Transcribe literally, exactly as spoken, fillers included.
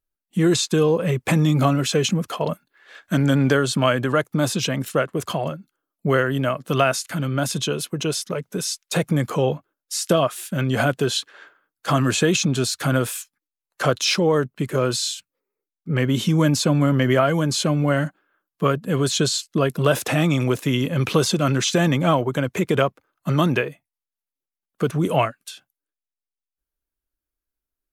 Here's still a pending conversation with Colin. And then there's my direct messaging thread with Colin, where, you know, the last kind of messages were just like this technical stuff. And you had this conversation just kind of cut short because maybe he went somewhere, maybe I went somewhere. But it was just like left hanging with the implicit understanding, oh, we're going to pick it up on Monday. But we aren't.